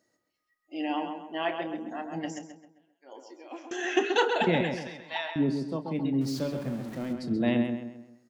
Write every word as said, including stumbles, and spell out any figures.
You know, now I can, I'm going to send bills, you know. Yes, you're stopping the solar panels going to land